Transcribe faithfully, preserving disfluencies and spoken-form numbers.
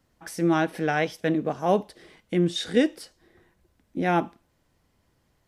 maximal vielleicht, wenn überhaupt, im Schritt, ja,